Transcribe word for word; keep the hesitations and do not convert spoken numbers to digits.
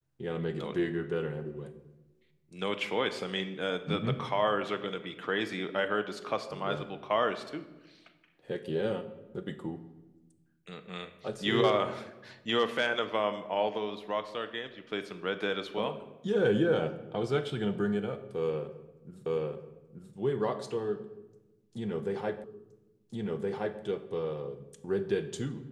You got to make it No, bigger, better in every way. no choice. I mean, uh, the the Hmm. cars are going to be crazy. I heard there's Yeah. customizable cars too. Heck yeah. That'd be cool. Mm-mm. I'd You say, uh, you a fan of um all those Rockstar games? You played some Red Dead as well? uh, yeah, yeah. I was actually going to bring it up. Uh, the, the way Rockstar, you know, they hype, you know, they hyped up uh, Red Dead two.